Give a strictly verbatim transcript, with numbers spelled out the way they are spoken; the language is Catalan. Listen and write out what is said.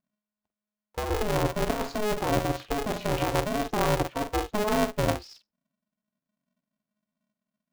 El control sanitari d'explotacions ramaderes davant de focus de malalties.